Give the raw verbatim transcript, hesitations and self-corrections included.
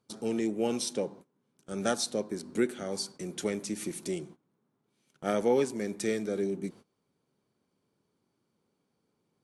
only one stop, and that stop is Brick House in twenty fifteen. I have always maintained that it will be